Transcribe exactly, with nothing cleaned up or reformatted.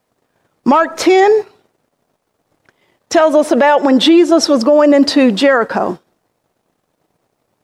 Mark ten tells us about when Jesus was going into Jericho.